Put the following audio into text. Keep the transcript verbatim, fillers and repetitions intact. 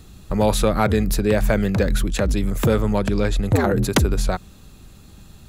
I'm also adding to the F M index, which adds even further modulation and character to the sound.